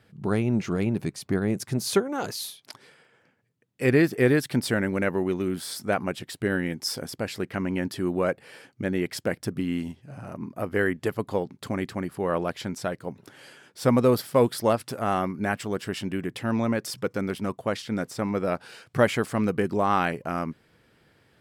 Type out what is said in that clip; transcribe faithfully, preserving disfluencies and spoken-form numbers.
brain drain of experience concern us. It is it is concerning whenever we lose that much experience, especially coming into what many expect to be um, a very difficult twenty twenty-four election cycle. Some of those folks left um, natural attrition due to term limits, but then there's no question that some of the pressure from the big lie um,